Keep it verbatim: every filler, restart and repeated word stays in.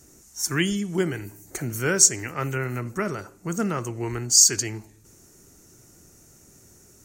Three women conversing under an umbrella with another woman sitting.